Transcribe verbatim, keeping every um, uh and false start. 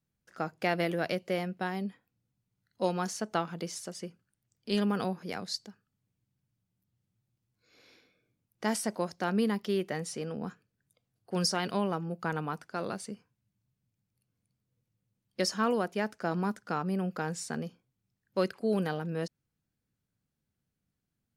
Jatka kävelyä eteenpäin omassa tahdissasi ilman ohjausta. Tässä kohtaa minä kiitän sinua, kun sain olla mukana matkallasi. Jos haluat jatkaa matkaa minun kanssani, voit kuunnella myös